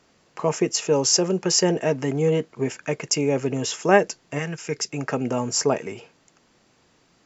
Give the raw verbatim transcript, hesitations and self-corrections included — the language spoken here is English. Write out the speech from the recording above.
profits fell seven percent at the unit with equity revenues flat and fixed income down slightly